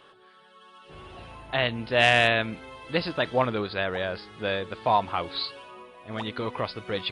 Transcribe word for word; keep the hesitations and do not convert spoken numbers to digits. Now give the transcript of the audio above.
And um, this is like one of those areas, the the farmhouse. And when you go across the bridge,